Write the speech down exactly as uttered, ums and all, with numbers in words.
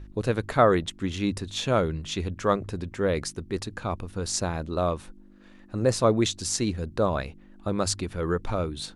Whatever courage Brigitte had shown, she had drunk to the dregs the bitter cup of her sad love. Unless I wished to see her die, I must give her repose.